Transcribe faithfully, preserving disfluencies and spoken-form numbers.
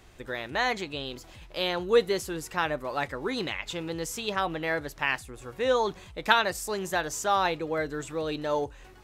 the Grand Magic games, and with this it was kind of like a rematch. And then to see how Minerva's past was revealed, it kind of slings that aside to where there's really no